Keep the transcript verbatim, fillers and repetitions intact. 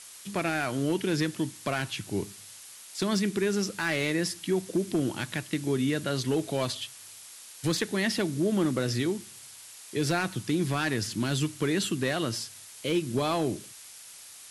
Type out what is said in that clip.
para um outro exemplo prático. São as empresas aéreas que ocupam a categoria das low cost. Você conhece alguma no Brasil? Exato, tem várias, mas o preço delas é igual